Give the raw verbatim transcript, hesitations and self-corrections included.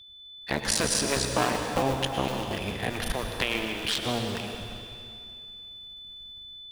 Access is by boat only and for days only.